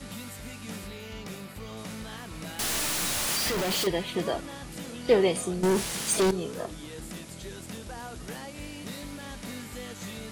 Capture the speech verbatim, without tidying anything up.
是的，是的，是的，是有点新新颖的。